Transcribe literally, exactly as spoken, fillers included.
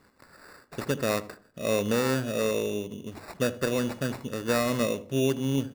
Přesně tak. My jsme prvoinstanční orgán, původní